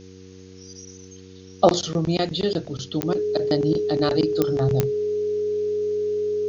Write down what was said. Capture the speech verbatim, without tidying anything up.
Els romiatges acostumen a tenir anada i tornada.